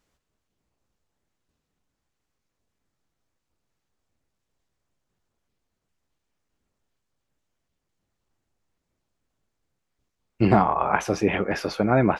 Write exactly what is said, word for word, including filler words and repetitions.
No, eso sí, eso suena demasiado.